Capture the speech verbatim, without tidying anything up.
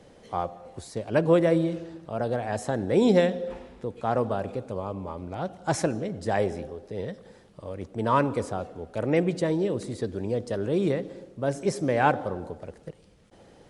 आप उससे अलग हो जाइए। और अगर ऐसा नहीं है तो कारोबार के तमाम मामलात असल में जायज़ ही होते हैं और इत्मीनान के साथ वो करने भी चाहिए। उसी से दुनिया चल रही है, बस इस मेयार पर उनको परखते रहिए।